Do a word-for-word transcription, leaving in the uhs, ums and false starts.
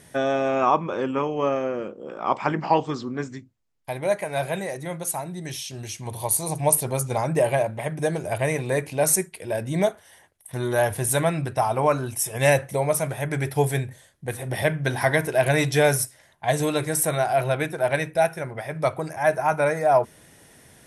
آه عم اللي هو عبد الحليم حافظ والناس دي. خلي بالك انا الاغاني القديمه بس عندي مش مش متخصصه في مصر بس، ده انا عندي اغاني بحب دايما الاغاني اللي هي كلاسيك القديمه في ال- في الزمن بتاع اللي هو التسعينات، اللي هو مثلا بحب بيتهوفن، بتح- بحب الحاجات الاغاني الجاز. عايز اقول لك لسه انا اغلبيه الاغاني بتاعتي لما بحب اكون قاعد قاعده رايقه